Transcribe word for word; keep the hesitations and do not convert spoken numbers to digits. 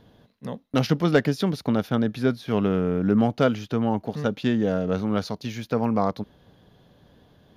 Non? Non, je te pose la question parce qu'on a fait un épisode sur le le mental justement en course Mmh. à pied, il y a bah, on l'a sorti juste avant le marathon